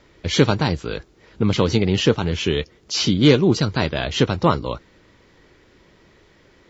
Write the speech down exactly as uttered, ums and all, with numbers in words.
示范带子。那么首先给您示范的是企业录像带的示范段落。